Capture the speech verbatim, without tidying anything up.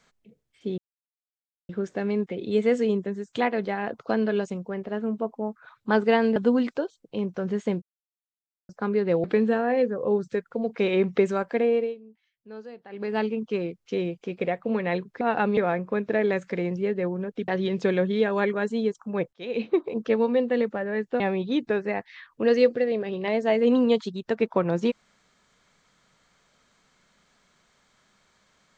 Sí, justamente. Y es eso. Y entonces, claro, ya cuando los encuentras un poco más grandes, adultos, entonces em- los cambios de, "Oh, pensaba eso", o usted como que empezó a creer en, no sé, tal vez alguien que, que, que crea como en algo que a mí va en contra de las creencias de uno, tipo la cienciología o algo así, y es como, ¿de qué? ¿En qué momento le pasó esto a mi amiguito? O sea, uno siempre se imagina esa, ese niño chiquito que conocí.